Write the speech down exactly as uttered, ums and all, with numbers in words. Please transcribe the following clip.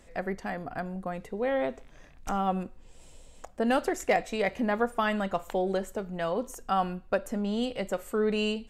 every time I'm going to wear it. Um, the notes are sketchy. I can never find like a full list of notes, um, but to me, it's a fruity,